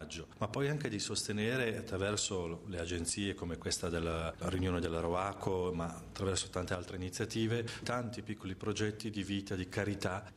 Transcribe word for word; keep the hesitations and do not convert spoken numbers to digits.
ma poi anche di sostenere attraverso le agenzie come questa della riunione della Roaco, ma attraverso tante altre iniziative, tanti piccoli progetti di vita, di carità